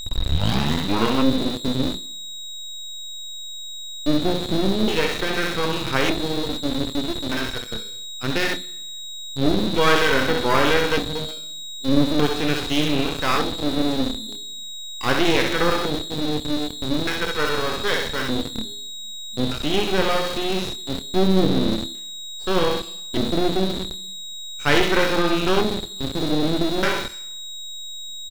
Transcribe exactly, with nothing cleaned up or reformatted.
ఇంకో phone extended from high అంటే phone boiler అంటే బాయిలర్ దగ్గర ఇంట్లో వచ్చిన స్టీమ్ చాలా ఉంటుంది, అది ఎక్కడ వరకు వస్తుంది ప్రెషర్ వరకు ఎక్స్పాండ్ అవుతుంది. స్టీమ్ వెలాసిటీ ఎక్కువ. సో ఎప్పుడైతే హై ప్రెషర్ ఉందో